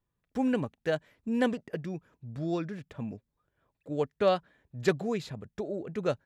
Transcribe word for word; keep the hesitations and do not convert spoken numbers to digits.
ꯄꯨꯝꯅꯃꯛꯇ ꯅꯃꯤꯠ ꯑꯗꯨ ꯕꯣꯜꯗꯨꯗ ꯊꯝꯃꯨ! ꯀꯣꯔꯠꯇ ꯖꯒꯣꯏ ꯁꯥꯕ ꯇꯣꯛꯎ ꯑꯗꯨꯒ